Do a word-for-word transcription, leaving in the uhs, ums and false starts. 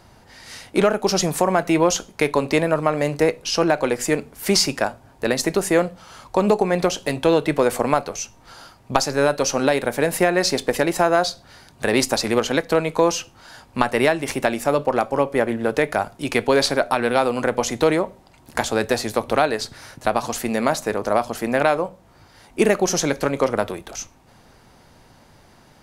Y los recursos informativos que contiene normalmente son la colección física de la institución con documentos en todo tipo de formatos, bases de datos online referenciales y especializadas, revistas y libros electrónicos, material digitalizado por la propia biblioteca y que puede ser albergado en un repositorio, caso de tesis doctorales, trabajos fin de máster o trabajos fin de grado, y recursos electrónicos gratuitos.